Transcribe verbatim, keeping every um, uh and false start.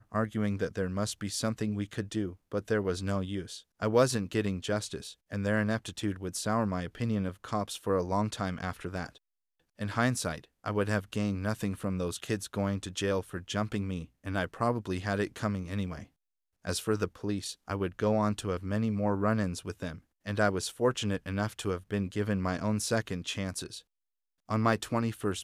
arguing that there must be something we could do, but there was no use. I wasn't getting justice, and their ineptitude would sour my opinion of cops for a long time after that. In hindsight, I would have gained nothing from those kids going to jail for jumping me, and I probably had it coming anyway. As for the police, I would go on to have many more run-ins with them, and I was fortunate enough to have been given my own second chances. On my twenty-first